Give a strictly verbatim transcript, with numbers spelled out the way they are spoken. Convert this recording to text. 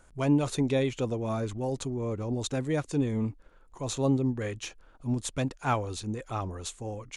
When not engaged otherwise, Walter would, almost every afternoon, cross London Bridge and would spend hours in the armourer's forge.